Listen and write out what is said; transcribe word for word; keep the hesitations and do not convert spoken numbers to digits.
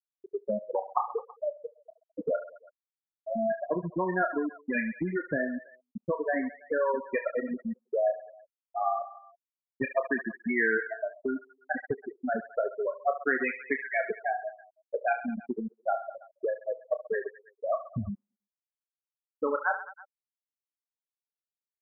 I was enjoying that loop, you know, you do your thing, until the game kills, get the items you get, uh, get upgrade your gear, and that loop kind of takes this nice cycle of upgrading, figuring out the path, but that means you can stop and get like, upgraded yourself. Mm-hmm. So what happens